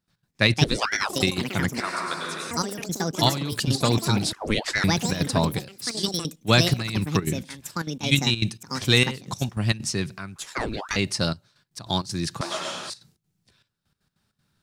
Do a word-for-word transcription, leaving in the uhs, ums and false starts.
Data visibility and accountability. Are your consultants reaching their targets? Where can they improve? You need clear, comprehensive, and timely data to answer these questions.